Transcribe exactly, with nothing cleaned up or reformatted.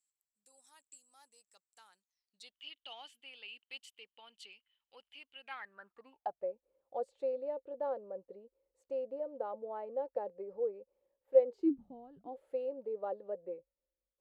ਦੋਹਾਂ ਟੀਮਾਂ ਦੇ ਕਪਤਾਨ ਜਿੱਥੇ ਟਾਸ ਦੇ ਲਈ ਪਿੱਚ ਤੇ ਪਹੁੰਚੇ, ਉੱਥੇ ਪ੍ਰਧਾਨ ਮੰਤਰੀ ਅਤੇ ਆਸਟ੍ਰੇਲੀਆ ਪ੍ਰਧਾਨ ਮੰਤਰੀ ਸਟੇਡੀਅਮ ਦਾ ਮੁਆਇਨਾ ਕਰਦੇ ਹੋਏ ਫਰੈਂਡਸ਼ਿਪ ਹਾਲ ਆਫ ਫੇਮ ਦੇ ਵੱਲ ਵਧੇ।